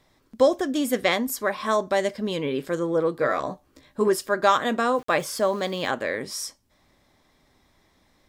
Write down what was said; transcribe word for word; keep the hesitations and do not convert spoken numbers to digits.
Both of these events were held by the community for the little girl, who was forgotten about by so many others.